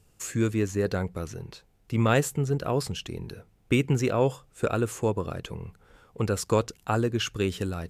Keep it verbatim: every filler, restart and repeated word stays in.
wofür wir sehr dankbar sind. Die meisten sind Außenstehende. Beten Sie auch für alle Vorbereitungen und dass Gott alle Gespräche leitet.